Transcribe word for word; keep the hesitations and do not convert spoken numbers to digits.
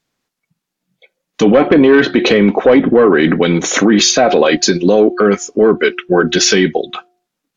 The weaponeers became quite worried when three satellites in low Earth orbit were disabled.